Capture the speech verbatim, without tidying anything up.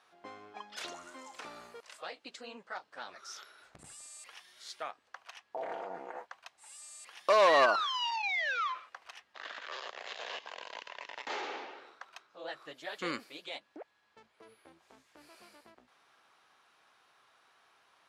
Fight between prop comics. Stop. Ugh. Let the judging hmm. begin.